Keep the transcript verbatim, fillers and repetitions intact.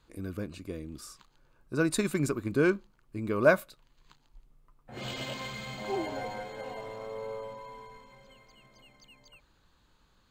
in adventure games. There's only two things that we can do. We can go left.